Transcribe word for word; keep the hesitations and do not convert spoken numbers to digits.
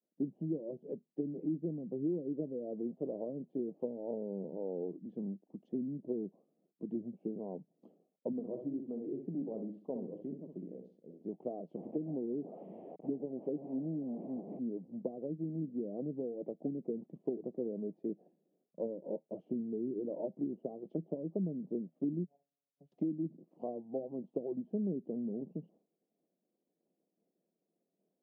Det betyder også, at den ikke, man behøver ikke at være venstre eller højreorienteret for at, at ligesom kunne tænde på, på det, hun synger om. Og man kan også sige, hvis man er ægte liberalist, kommer man også ind for frihads. Altså, det er jo klart, så på den måde lukker hun sig ikke ind i, i, i hun bakker ikke ind i et hjørne, hvor der kun er ganske få, der kan være med til at, at, at synge med eller opleve sange. Så tolker man selvfølgelig forskelligt fra, hvor man står, ligesom med John Mogens.